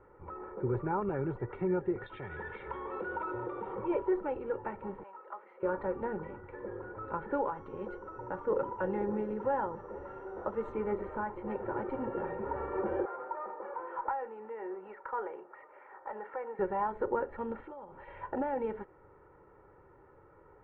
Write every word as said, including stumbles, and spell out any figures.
who was now known as the King of the Exchange. Yeah, it does make you look back and think, obviously I don't know Nick. I thought I did. I thought I knew him really well. Obviously there's a side to Nick that I didn't know. I only knew his colleagues and the friends of ours that worked on the floor, and they only ever